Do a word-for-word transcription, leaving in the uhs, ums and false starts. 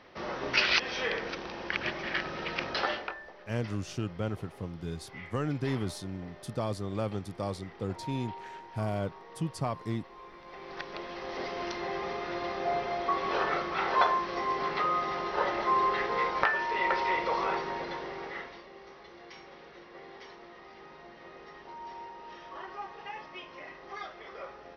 Andrews should benefit from this. Vernon Davis in two thousand eleven, two thousand thirteen had two top eight.